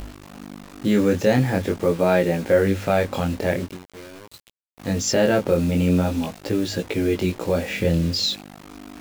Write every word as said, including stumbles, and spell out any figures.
You would then have to provide and verify contact details and set up a minimum of two security questions.